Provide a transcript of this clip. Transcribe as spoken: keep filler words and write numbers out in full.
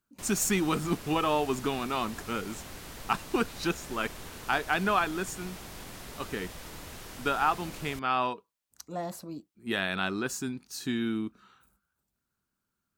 to see what what all was going on, because I was just like, I, I know I listened. Okay, the album came out last week. Yeah, and I listened to